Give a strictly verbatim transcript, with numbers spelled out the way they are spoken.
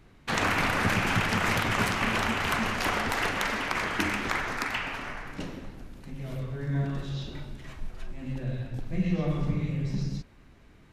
Thank you all very much. And uh, thank you all for being here.